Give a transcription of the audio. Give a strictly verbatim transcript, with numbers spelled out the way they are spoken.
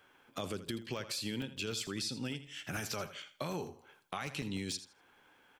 of a duplex unit just recently, and I thought, oh, I can use